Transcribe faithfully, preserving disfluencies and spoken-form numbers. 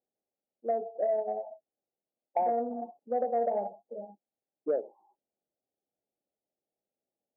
Like, uh, then what about us? Yeah. Yes.